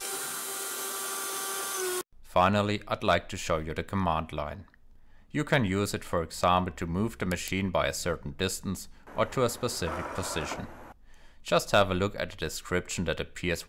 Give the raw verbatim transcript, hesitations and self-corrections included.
Finally, I'd like to show you the command line. You can use it, for example, to move the machine by a certain distance or to a specific position. Just have a look at the description that appears